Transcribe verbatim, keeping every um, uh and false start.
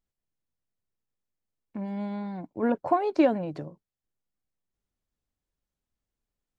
음. 원래 코미디언이죠.